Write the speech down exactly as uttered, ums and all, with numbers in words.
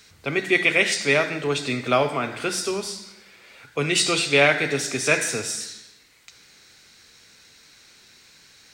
damit wir gerecht werden durch den Glauben an Christus und nicht durch Werke des Gesetzes.